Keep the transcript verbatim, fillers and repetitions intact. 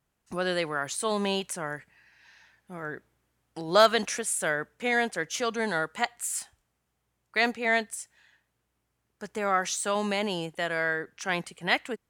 whether they were our soulmates or or love interests, or parents, or children, or pets, grandparents. But there are so many that are trying to connect with